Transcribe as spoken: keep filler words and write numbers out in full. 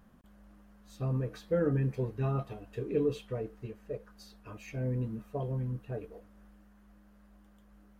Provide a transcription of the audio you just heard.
Some experimental data to illustrate the effects are shown in the following table.